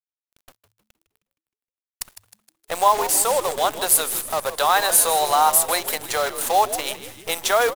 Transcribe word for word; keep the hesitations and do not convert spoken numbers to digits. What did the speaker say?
And while we saw the wonders of, of a dinosaur last week in Job forty, in Job